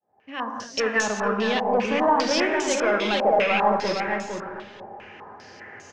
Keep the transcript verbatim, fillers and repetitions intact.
En armonía, esa es la mente con la que te vas a encontrar.